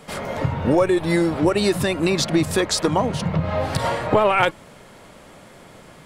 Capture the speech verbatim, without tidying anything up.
What did you? What do you think needs to be fixed the most? Well, I.